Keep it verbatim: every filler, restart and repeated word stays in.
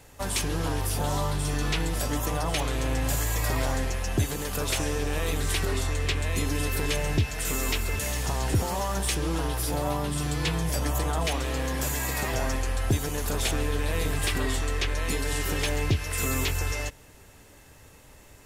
I should tell you everything I wanted tonight, even if that shit ain't true, even if it ain't true. I want you to tell you everything I wanted tonight, even if that shit ain't true, even if it ain't true.